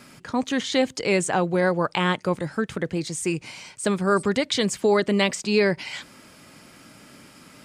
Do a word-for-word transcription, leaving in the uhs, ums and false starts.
Culture Shift is uh, where we're at. Go over to her Twitter page to see some of her predictions for the next year.